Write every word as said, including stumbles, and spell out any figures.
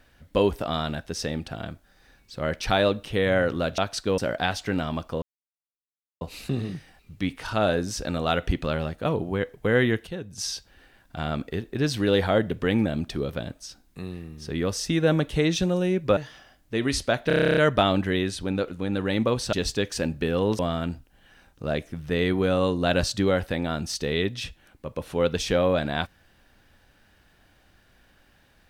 both on at the same time. So our childcare logistics goals are astronomical because, and a lot of people are like, oh, where where are your kids? Um, it, it is really hard to bring them to events. Mm. So you'll see them occasionally, but they respect our boundaries. When the when the Rainbow logistics and bills go on, like they will let us do our thing on stage, but before the show and after,